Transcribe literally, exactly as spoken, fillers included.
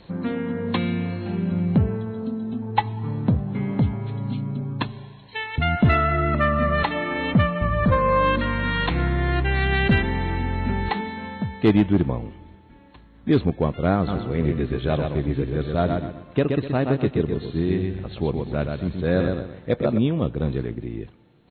Querido irmão, mesmo com atrasos ou em desejar um feliz aniversário, quero que saiba que ter você, a sua amizade sincera, é para mim uma grande alegria.